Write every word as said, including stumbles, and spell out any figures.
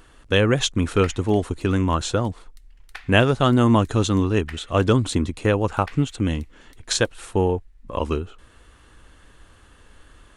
They arrest me first of all for killing myself. Now that I know my cousin lives, I don't seem to care what happens to me, except for others.